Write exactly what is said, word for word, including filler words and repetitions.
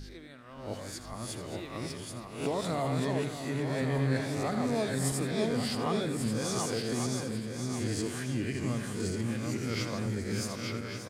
Dort haben wir eine lange inspirierende Schwelle, die so viel spannende Gäste.